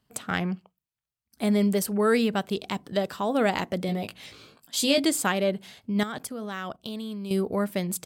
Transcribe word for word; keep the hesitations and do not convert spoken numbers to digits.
time, and then this worry about the ep- the cholera epidemic, she had decided not to allow any new orphans